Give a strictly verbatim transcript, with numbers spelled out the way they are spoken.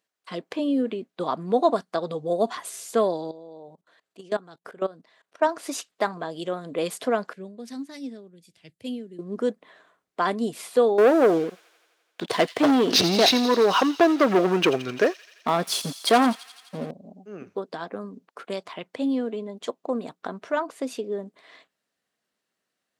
달팽이 요리 너 안 먹어봤다고? 너 먹어봤어. 네가 막 그런 프랑스 식당 막 이런 레스토랑 그런 거 상상해서 그러지 달팽이 요리 은근 많이 있어. 너 아, 달팽이 진짜 진심으로 한 번도 먹어본 적 없는데? 아 진짜? 어 응. 이거 나름 그래 달팽이 요리는 쪼끔 약간 프랑스식은